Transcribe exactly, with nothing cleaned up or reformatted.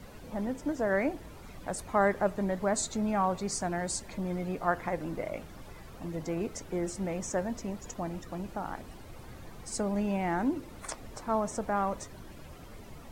Independence, Missouri, as part of the Midwest Genealogy Center's Community Archiving Day. And the date is May seventeenth, twenty twenty-five. So Leanne, tell us about